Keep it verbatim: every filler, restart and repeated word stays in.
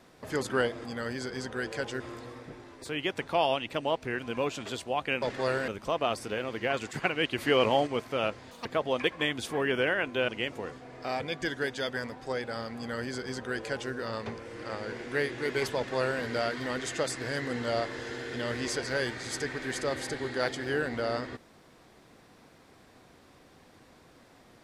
It feels great. You know, he's a, he's a great catcher. So you get the call and you come up here and the emotion's just walking into the clubhouse today. I know the guys are trying to make you feel at home with uh, a couple of nicknames for you there and uh, the game for you. Uh, Nick did a great job behind the plate. Um, you know, he's a, he's a great catcher, um, uh, great great baseball player, and uh, you know, I just trusted him. And uh, you know, he says, "Hey, just stick with your stuff, stick with what got you here." And uh,